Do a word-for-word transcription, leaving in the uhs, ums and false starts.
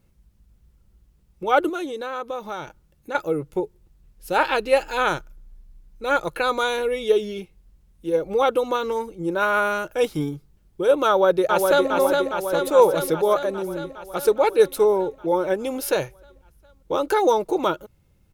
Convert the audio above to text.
Mmoadoma nyinaa aba hɔ a na ɔrepo. Saa adeɛ a na ɔkraman reyɛ yi yɛ mmoadoma no nyinaa ahi. Wei ma wɔde asɛm no kɔtoo ɔsebɔ anim. Ɔsebɔ de too wɔn anim sɛ wɔnka wɔn koma